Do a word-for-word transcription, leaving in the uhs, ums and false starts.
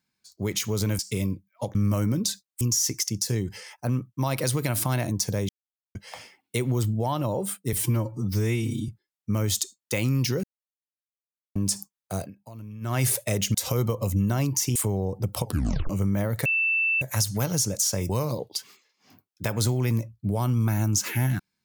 which was an in moment in sixty-two. And Mike, as we're going to find out in today's show, it was one of, if not the most dangerous and uh, on a knife edge October of ninety for the population of America, as well as, let's say, world. That was all in one man's hand.